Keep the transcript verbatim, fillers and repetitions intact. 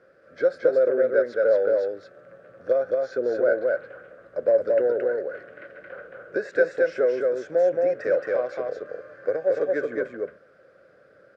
Just the lettering that spells the, the silhouette above the doorway. This stencil shows the small detail possible, but also gives you a